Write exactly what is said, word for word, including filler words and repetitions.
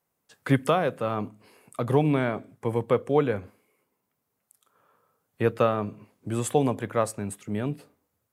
Крипта — это огромное пэ вэ пэ-поле. Это, безусловно, прекрасный инструмент.